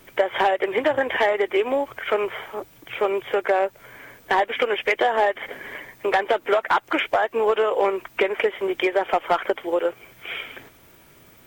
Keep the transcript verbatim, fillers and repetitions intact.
dass halt im hinteren Teil der Demo schon, schon circa eine halbe Stunde später halt ein ganzer Block abgespalten wurde und gänzlich in die Gesa verfrachtet wurde.